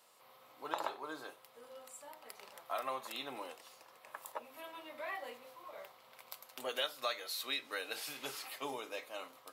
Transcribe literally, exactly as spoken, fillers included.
What is it? What is it? The little stuff I take off. I don't know what to eat them with. You put them on your bread like before. But that's like a sweet bread. This is just cool with that kind of bread.